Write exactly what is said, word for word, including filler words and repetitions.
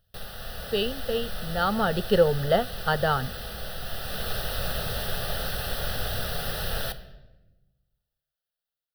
பெயிண்டை நாம அடிக்கிறோம்ல அதான்.